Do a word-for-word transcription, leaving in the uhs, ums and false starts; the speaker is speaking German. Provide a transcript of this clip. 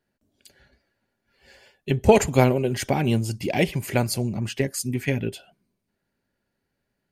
In Portugal und in Spanien sind die Eichenpflanzungen am stärksten gefährdet.